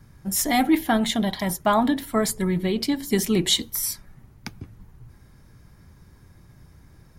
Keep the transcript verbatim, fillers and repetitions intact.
Every function that has bounded first derivatives is Lipschitz.